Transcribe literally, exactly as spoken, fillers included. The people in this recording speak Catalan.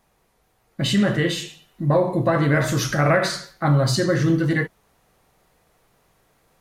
Així mateix, va ocupar diversos càrrecs en la seva junta directiva.